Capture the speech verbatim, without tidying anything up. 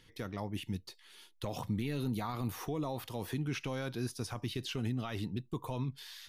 ja, glaube ich, mit doch mehreren Jahren Vorlauf darauf hingesteuert ist. Das habe ich jetzt schon hinreichend mitbekommen.